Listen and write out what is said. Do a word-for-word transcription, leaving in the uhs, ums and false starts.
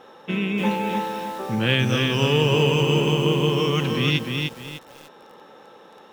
May the Lord be